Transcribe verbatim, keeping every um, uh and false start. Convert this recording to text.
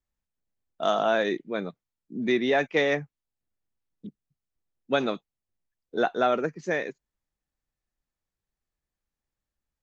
Ay, bueno, diría que, bueno, la, la verdad es que se,